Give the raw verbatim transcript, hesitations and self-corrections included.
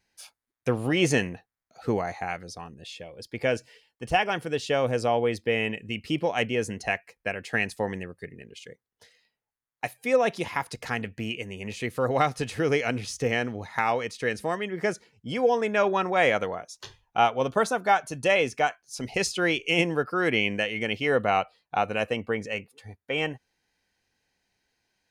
the reason who I have is on this show is because the tagline for the show has always been the people, ideas, and tech that are transforming the recruiting industry. I feel like you have to kind of be in the industry for a while to truly understand how it's transforming, because you only know one way otherwise. Uh, well, the person I've got today has got some history in recruiting that you're going to hear about uh, that I think brings a fan